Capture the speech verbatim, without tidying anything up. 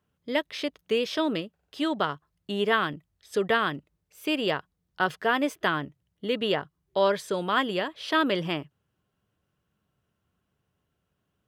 लक्षित देशों में Cuba, Iran, Sudan, Syria, Afghanistan, Libya और सोमालिया शामिल हैं।